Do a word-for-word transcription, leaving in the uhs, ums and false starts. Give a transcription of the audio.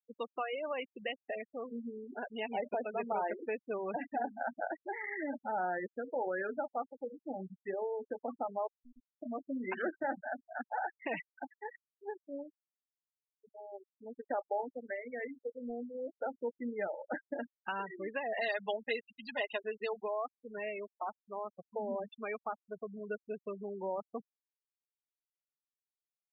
se for só eu, aí se der certo, uhum. a minha rede vai fazer com outras pessoas. Ah, isso é boa. Eu já faço com todo mundo. Se eu, se eu passar mal, toma comigo. Não ficar bom também, aí todo mundo dá a sua opinião. Ah, pois é, é bom ter esse feedback. Às vezes eu gosto, né? Eu faço, nossa, ficou uhum. ótimo. Aí eu faço pra todo mundo, as pessoas não gostam.